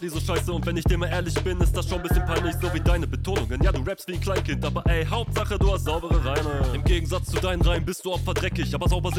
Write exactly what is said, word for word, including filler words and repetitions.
Die so scheiße und wenn ich dir mal ehrlich bin, ist das schon ein bisschen peinlich, so wie deine Betonungen. Ja, du rappst wie ein Kleinkind, aber ey, Hauptsache du hast saubere Reime. Im Gegensatz zu deinen Reimen bist du Opfer dreckig, aber sauber sind